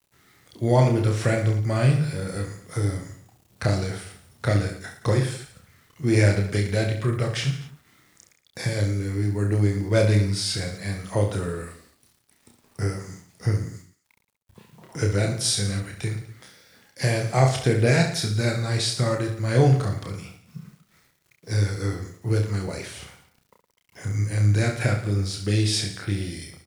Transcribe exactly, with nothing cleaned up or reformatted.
one with a friend of mine, uh, uh, Caliph, Caliph Koif. We had a Big Daddy production, and we were doing weddings and, and other um, um, events and everything. And after that, then I started my own company uh, uh, with my wife. And, and that happens basically